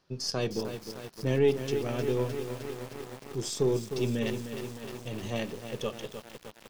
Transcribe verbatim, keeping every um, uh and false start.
Cyborg married Gerardo Usodimare and had a daughter.